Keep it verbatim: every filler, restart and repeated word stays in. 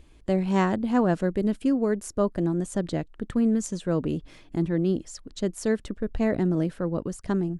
There had, however, been a few words spoken on the subject between Missus Roby and her niece, which had served to prepare Emily for what was coming.